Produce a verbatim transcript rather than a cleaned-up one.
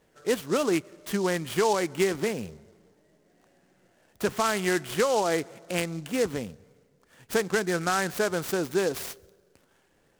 It's really to enjoy giving, to find your joy in giving. Second Corinthians nine seven says this,